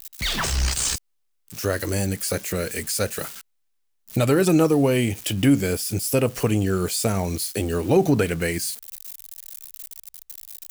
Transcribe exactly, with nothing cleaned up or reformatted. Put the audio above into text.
drag them in, et cetera, et cetera. Now there is another way to do this. Instead of putting your sounds in your local database,